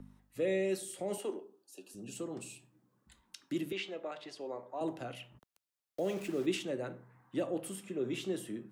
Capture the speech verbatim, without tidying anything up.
Ve son soru, sekizinci sorumuz. Bir vişne bahçesi olan Alper on kilo vişneden ya otuz kilo vişne suyu